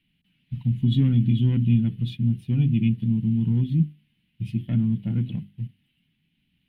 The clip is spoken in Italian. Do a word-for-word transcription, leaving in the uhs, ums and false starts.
La confusione, il disordine e l'approssimazione diventano rumorosi e si fanno notare troppo.